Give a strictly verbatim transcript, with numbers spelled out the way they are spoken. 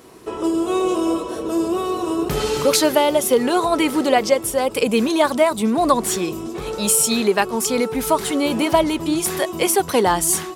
Courchevel, c'est le rendez-vous de la jet-set et des milliardaires du monde entier. Ici, les vacanciers les plus fortunés dévalent les pistes et se prélassent.